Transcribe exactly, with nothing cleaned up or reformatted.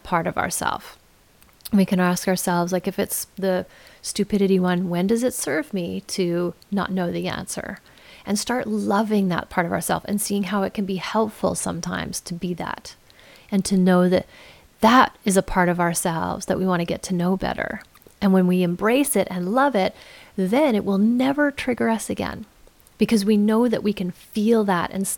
part of ourself. We can ask ourselves, like if it's the stupidity one, when does it serve me to not know the answer? And start loving that part of ourselves and seeing how it can be helpful sometimes to be that. And to know that that is a part of ourselves that we want to get to know better. And when we embrace it and love it, then it will never trigger us again. Because we know that we can feel that and